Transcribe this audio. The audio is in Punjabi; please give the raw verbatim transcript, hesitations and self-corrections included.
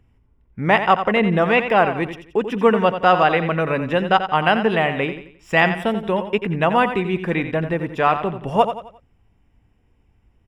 ਮੈਂ ਆਪਣੇ ਨਵੇਂ ਘਰ ਵਿੱਚ ਉੱਚ ਗੁਣਵੱਤਾ ਵਾਲੇ ਮਨੋਰੰਜਨ ਦਾ ਆਨੰਦ ਲੈਣ ਲਈ ਸੈਮਸੰਗ ਤੋਂ ਇੱਕ ਨਵਾਂ ਟੀਵੀ ਖਰੀਦਣ ਦੇ ਵਿਚਾਰ ਤੋਂ ਬਹੁਤ